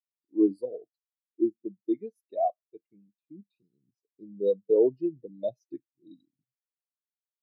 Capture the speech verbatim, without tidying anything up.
result is the biggest gap between two teams in the Belgian Domestic League.